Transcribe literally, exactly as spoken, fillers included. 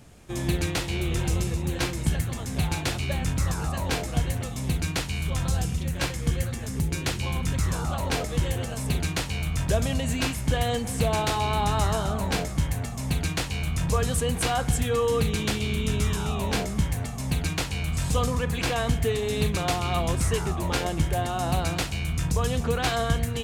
Dammi un'esistenza, voglio sensazioni. Sono un replicante ma ho sete d'umanità. Voglio ancora anni